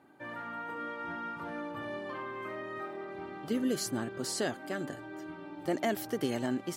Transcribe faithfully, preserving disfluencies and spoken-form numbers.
Du lyssnar på Sökandet, den elfte delen i